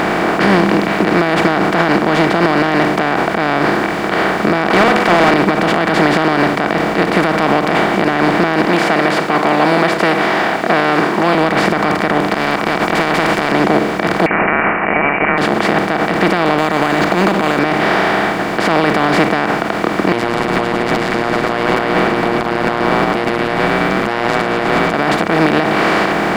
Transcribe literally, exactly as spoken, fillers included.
mä, jos mä tähän voisin sanoa näin, että ää, mä jollakin tavalla, niin kuin mä tuossa aikaisemmin sanoin, että, että, että hyvä tavoite ja näin, mutta mä en missään nimessä pakolla. Mun mielestä se ää, voi luoda sitä katkeruutta ja, ja se asettaa niin kuin, että, että, että pitää olla varovainen, että kuinka paljon me sallitaan sitä niin sanotusti väestöryhmille.